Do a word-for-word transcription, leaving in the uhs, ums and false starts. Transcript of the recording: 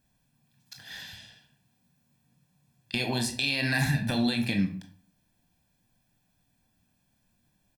It was in the Lincoln